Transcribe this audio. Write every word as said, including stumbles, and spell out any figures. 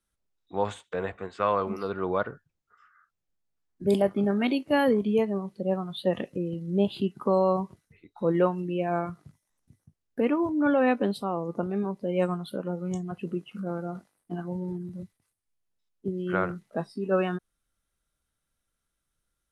¿Vos tenés pensado algún otro lugar? De Latinoamérica diría que me gustaría conocer eh, México, México. Colombia, Perú no lo había pensado. También me gustaría conocer las ruinas de Machu Picchu, la verdad, en algún momento. Y Claro. Brasil, obviamente.